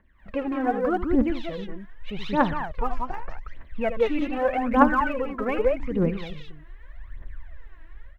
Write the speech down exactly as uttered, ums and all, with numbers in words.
Given her a good position, she showed prospects. He had treated her invaluably with great consideration.